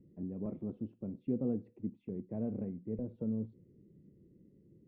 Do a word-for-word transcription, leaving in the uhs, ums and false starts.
Llavors la suspensió de la inscripció i que ara es reitera són els